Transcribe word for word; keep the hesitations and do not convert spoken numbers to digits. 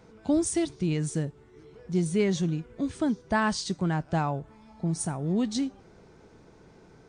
Com certeza. Desejo-lhe um fantástico Natal, com saúde